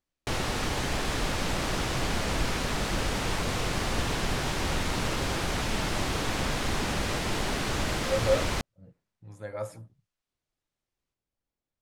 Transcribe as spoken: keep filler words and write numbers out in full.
Aham. Uns negócios.